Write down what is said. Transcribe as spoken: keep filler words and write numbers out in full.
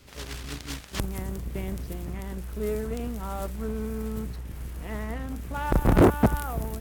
Weeding and fencing and clearing of roots and plowing.